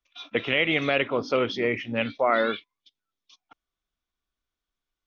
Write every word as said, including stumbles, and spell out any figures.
The Canadian Medical Association then fired